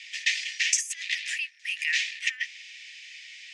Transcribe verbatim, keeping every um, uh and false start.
To send the cream maker, Pat